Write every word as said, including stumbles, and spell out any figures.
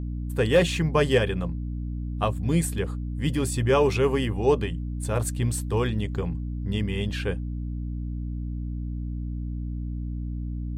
стоящим боярином, а в мыслях видел себя уже воеводой, царским стольником, не меньше.